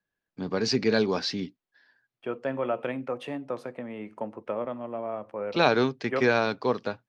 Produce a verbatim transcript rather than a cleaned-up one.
Me parece que era algo así. Yo tengo la treinta ochenta, o sea que mi computadora no la va a poder. Claro, te Yo queda corta.